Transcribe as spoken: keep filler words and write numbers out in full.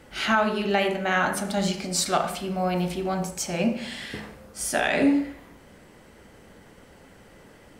how you lay them out, and sometimes you can slot a few more in if you wanted to. So